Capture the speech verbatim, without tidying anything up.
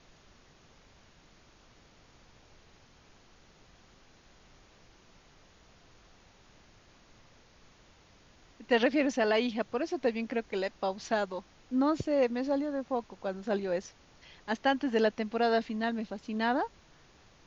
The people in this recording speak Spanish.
Te refieres a la hija, por eso también creo que la he pausado. No sé, me salió de foco cuando salió eso. Hasta antes de la temporada final me fascinaba,